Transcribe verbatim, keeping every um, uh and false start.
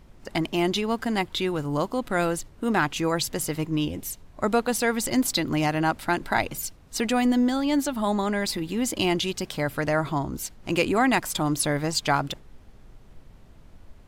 And Angie will connect you with local pros who match your specific needs. Or book a service instantly at an upfront price. So join the millions of homeowners who use Angie to care for their homes and get your next home service job done.